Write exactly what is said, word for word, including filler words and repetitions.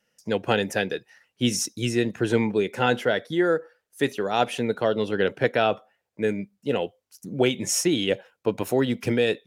no pun intended. He's he's in presumably a contract year, fifth year option the Cardinals are going to pick up, and then, you know, wait and see. But before you commit